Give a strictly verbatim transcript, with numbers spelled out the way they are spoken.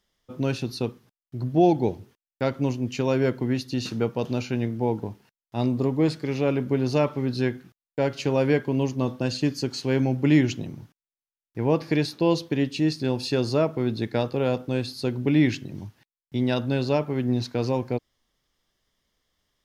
относится к Богу, как нужно человеку вести себя по отношению к Богу. А на другой скрижали были заповеди, как человеку нужно относиться к своему ближнему. И вот Христос перечислил все заповеди, которые относятся к ближнему. И ни одной заповеди не сказал,